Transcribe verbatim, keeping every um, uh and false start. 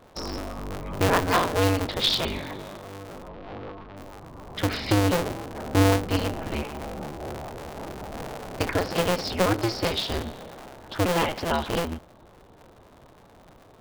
you are not willing to share, to feel more deeply, because it is your decision to let love in.